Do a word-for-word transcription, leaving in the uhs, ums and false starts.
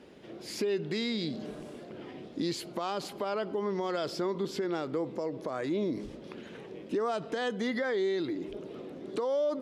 Cedi espaço para a comemoração do senador Paulo Paim, que eu até diga a ele, todo